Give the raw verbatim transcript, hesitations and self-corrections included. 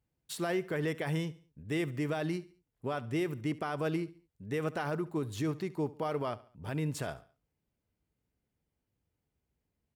यसलाई कहिलेकाहीँ देव दिवाली वा देव दीपावली, देवताहरूको ज्योतिको पर्व भनिन्छ।